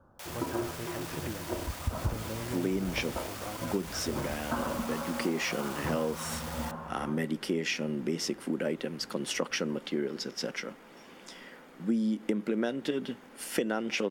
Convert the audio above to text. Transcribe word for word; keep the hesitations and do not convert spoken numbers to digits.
range of goods in Guyana: education, health, uh, medication, basic food items, construction materials, et cetera. We implemented financial